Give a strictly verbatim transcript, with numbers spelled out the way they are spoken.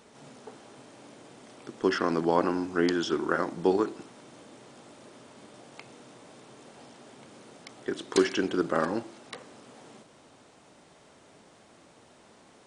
The pusher on the bottom raises a round bullet, gets pushed into the barrel.